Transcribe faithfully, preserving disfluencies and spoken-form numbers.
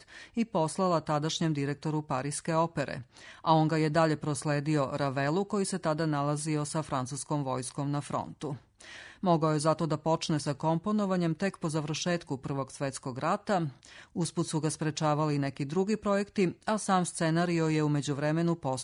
i poslala tadašnjem direktoru Pariske opere, a on ga je dalje prosledio Ravelu koji se tada nalazio sa francuskom vojskom na frontu. Mogao je zato da počne sa komponovanjem tek po završetku Prvog svjetskog rata, usput su ga sprečavali neki drugi projekti, a sam scenario je u međuvremenu postao